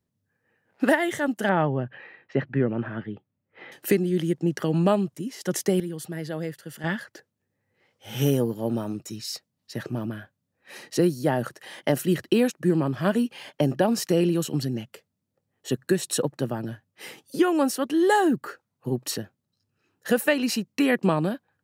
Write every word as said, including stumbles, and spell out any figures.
Wij gaan trouwen, zegt buurman Harry. Vinden jullie het niet romantisch dat Stelios mij zo heeft gevraagd? Heel romantisch, zegt mama. Ze juicht en vliegt eerst buurman Harry en dan Stelios om zijn nek. Ze kust ze op de wangen. Jongens, wat leuk, roept ze. Gefeliciteerd, mannen,